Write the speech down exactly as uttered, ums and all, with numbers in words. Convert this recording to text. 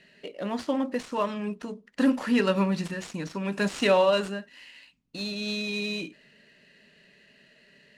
Eu não sou uma pessoa muito tranquila, vamos dizer assim, eu sou muito ansiosa e